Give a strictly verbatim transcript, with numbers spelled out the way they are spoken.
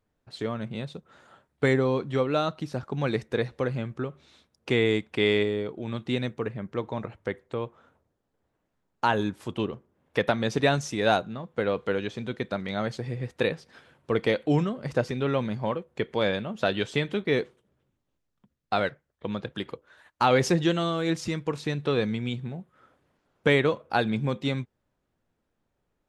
y eso. Pero yo hablaba quizás como el estrés, por ejemplo, que, que uno tiene, por ejemplo, con respecto al futuro, que también sería ansiedad, ¿no? Pero, pero yo siento que también a veces es estrés, porque uno está haciendo lo mejor que puede, ¿no? O sea, yo siento que, a ver, ¿cómo te explico? A veces yo no doy el cien por ciento de mí mismo, pero al mismo tiempo